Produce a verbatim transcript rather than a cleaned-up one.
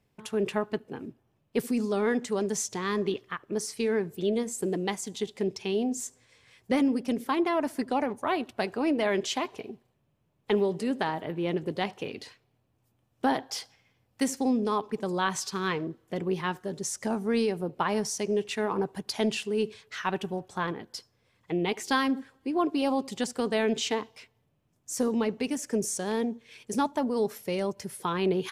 to interpret them, if we learn to understand the atmosphere of Venus and the message it contains, then we can find out if we got it right by going there and checking. And we'll do that at the end of the decade. But this will not be the last time that we have the discovery of a biosignature on a potentially habitable planet. And next time, we won't be able to just go there and check. So my biggest concern is not that we will fail to find a